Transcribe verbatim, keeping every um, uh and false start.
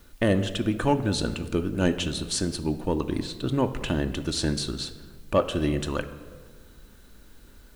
And to be cognizant of the natures of sensible qualities does not pertain to the senses, but to the intellect.